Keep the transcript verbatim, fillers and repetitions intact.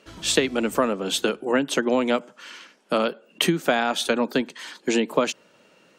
statement in front of us that rents are going up uh, too fast. I don't think there's any question.